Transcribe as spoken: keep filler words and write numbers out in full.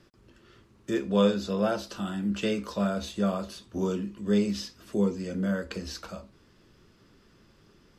It was the last time J-class yachts would race for the America's Cup.